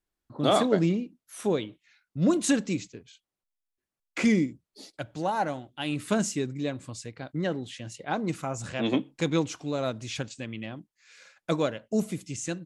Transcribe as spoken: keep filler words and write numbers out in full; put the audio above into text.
O que aconteceu ah, okay. ali foi muitos artistas que apelaram à infância de Guilherme Fonseca, à minha adolescência, à minha fase rap, uhum. cabelo descolorado, t-shirts de Eminem. Agora, o fifty Cent